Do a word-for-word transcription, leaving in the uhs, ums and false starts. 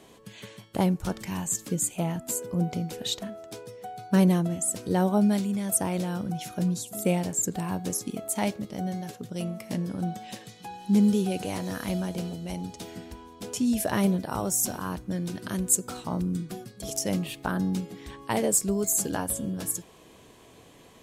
dein Podcast fürs Herz und den Verstand. Mein Name ist Laura Marlina Seiler und ich freue mich sehr, dass du da bist, wir Zeit miteinander verbringen können, und nimm dir hier gerne einmal den Moment, tief ein- und auszuatmen, anzukommen, dich zu entspannen, all das loszulassen, was du